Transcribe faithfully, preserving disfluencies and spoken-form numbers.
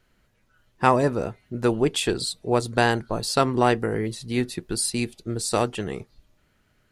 However, "The Witches" was banned by some libraries due to perceived misogyny.